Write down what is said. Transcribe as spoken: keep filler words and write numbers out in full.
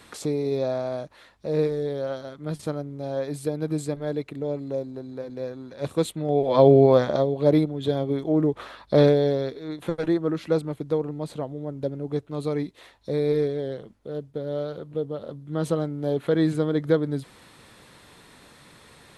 آه، آه، مثلا آه، الز- نادي الزمالك اللي هو ال- ال- ال- ال- خصمه او او غريمه زي ما بيقولوا. آه، فريق ملوش لازمه في الدوري المصري عموما، ده من وجهة نظري. آه، ب- ب- ب- مثلا فريق الزمالك ده بالنسبه